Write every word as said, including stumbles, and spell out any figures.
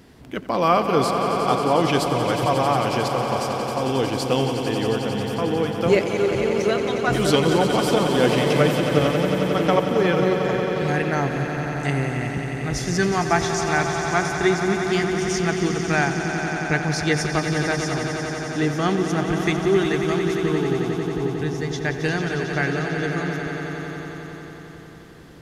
Porque palavras, a atual gestão vai falar, a gestão passada falou, a gestão anterior também falou, então... E, e, e os anos vão passando. E os anos vão passando, e a gente vai ficando naquela poeira. Marinaldo, é, nós fizemos um abaixo-assinado de quase três mil e quinhentas assinaturas para conseguir essa pavimentação. Levamos na prefeitura, levamos para o presidente da Câmara, o Carlão, levamos